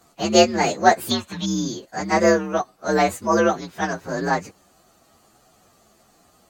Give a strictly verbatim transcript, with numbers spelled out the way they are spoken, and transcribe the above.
and then like what seems to be another rock or like smaller rock in front of her large.